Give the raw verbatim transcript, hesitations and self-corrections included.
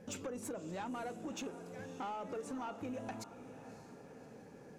कुछ परिश्रम या हमारा कुछ परिश्रम आपके लिए अच्छा